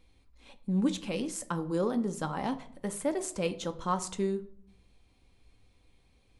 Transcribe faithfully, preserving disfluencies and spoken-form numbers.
in which case I will and desire that the said estate shall pass to